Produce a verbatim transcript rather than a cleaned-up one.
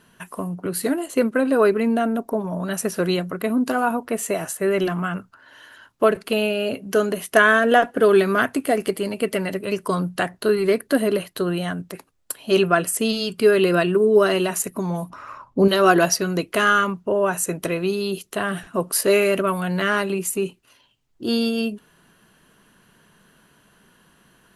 Las conclusiones siempre le voy brindando como una asesoría, porque es un trabajo que se hace de la mano. Porque donde está la problemática, el que tiene que tener el contacto directo es el estudiante. Él va al sitio, él evalúa, él hace como una evaluación de campo, hace entrevistas, observa un análisis y